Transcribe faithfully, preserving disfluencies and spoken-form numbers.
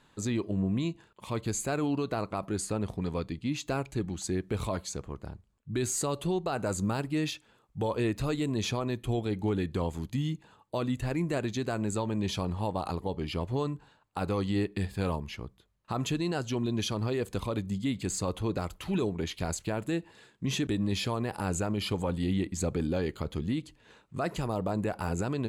جنازه عمومی خاکستر او رو در قبرستان خانوادگیش در تبوسه به خاک سپردن. بساتو بعد از مرگش با اعطای نشان طوق گل داوودی، عالی‌ترین درجه در نظام نشانها و القاب ژاپن، ادای احترام شد. همچنین از جمله نشانهای افتخار دیگه‌ای که ساتو در طول عمرش کسب کرده میشه به نشان اعظم شوالیه ایزابلا کاتولیک و کمربند اعظم